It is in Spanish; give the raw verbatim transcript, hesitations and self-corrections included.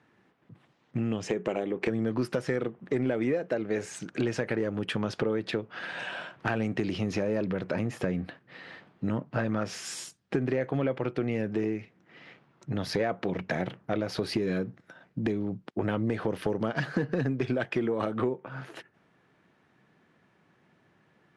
No sé, para lo que a mí me gusta hacer en la vida, tal vez le sacaría mucho más provecho a la inteligencia de Albert Einstein, ¿no? Además, tendría como la oportunidad de, no sé, aportar a la sociedad de u- una mejor forma de la que lo hago.